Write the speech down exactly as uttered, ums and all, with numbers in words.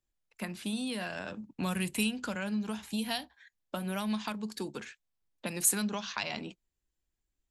كان في آه، مرتين قررنا نروح فيها بانوراما حرب اكتوبر. كان نفسنا نروحها يعني.